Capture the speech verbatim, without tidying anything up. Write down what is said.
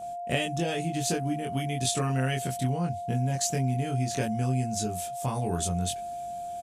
And uh, he just said, we need, we need to storm Area fifty-one. And the next thing you knew, he's got millions of followers on this